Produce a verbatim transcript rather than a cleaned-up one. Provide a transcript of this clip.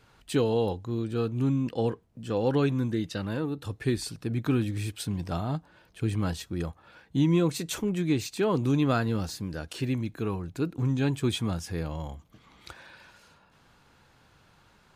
그 저 눈 얼, 저 얼어 있는 데 있잖아요. 덮여 있을 때 미끄러지기 쉽습니다. 조심하시고요. 이미영 씨 청주 계시죠? 눈이 많이 왔습니다. 길이 미끄러울 듯 운전 조심하세요.